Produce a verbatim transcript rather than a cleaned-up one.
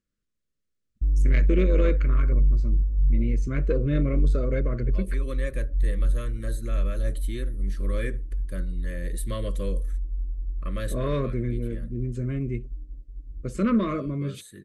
سمعت له ايه قريب كان عجبك مثلا؟ يعني سمعت اغنيه مروان موسى قريب اه في عجبتك؟ اغنيه كانت مثلا نازله بقالها كتير مش قريب، كان آه، اسمها مطار، عمال اسمعها اه، دي من, وعجبتني يعني. دي من زمان دي. بس انا ما ما- مش بس